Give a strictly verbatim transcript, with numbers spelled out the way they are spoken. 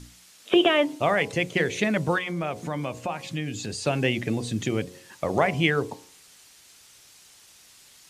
See you guys. All right, take care. Shannon Bream uh, from uh, Fox News this Sunday. You can listen to it uh, right here.